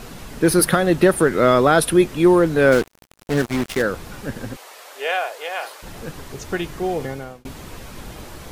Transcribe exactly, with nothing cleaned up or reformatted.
This is kind of different. Uh, last week you were in the interview chair. yeah, yeah. It's pretty cool, man. Um,